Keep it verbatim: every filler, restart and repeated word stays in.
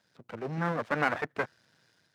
اتكلمنا وقفلنا على حتة